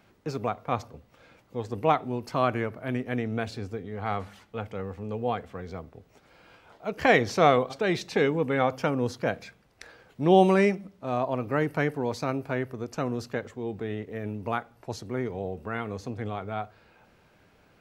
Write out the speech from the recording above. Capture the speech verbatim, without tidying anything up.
is a black pastel. Of course, the black will tidy up any, any messes that you have left over from the white, for example. Okay, so stage two will be our tonal sketch. Normally, uh, on a grey paper or sandpaper, the tonal sketch will be in black, possibly, or brown, or something like that.